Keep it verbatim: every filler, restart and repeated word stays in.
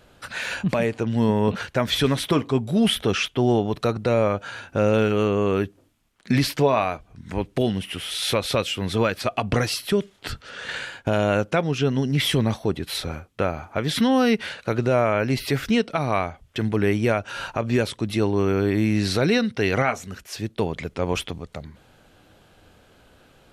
Поэтому там все настолько густо, что вот когда э, листва вот полностью сад, что называется, обрастет, э, там уже ну, не все находится. Да. А весной, когда листьев нет, ага, тем более я обвязку делаю изолентой разных цветов для того, чтобы там